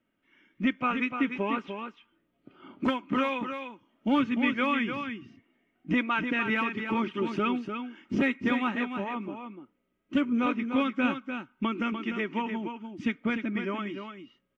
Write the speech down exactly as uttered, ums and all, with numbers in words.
de palito de fósforo, comprou onze milhões de material de construção sem ter uma reforma. Tribunal de Contas mandando que devolvam cinquenta milhões.